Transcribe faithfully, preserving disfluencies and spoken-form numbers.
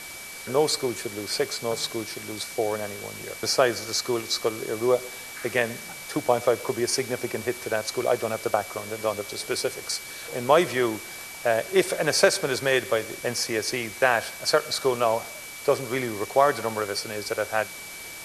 No school should lose six, no school should lose four in any one year. The size of the school at Scoil Iarua, again, two point five could be a significant hit to that school. I don't have the background and don't have the specifics. In my view, uh, if an assessment is made by the N C S E that a certain school now doesn't really require the number of S N As that it had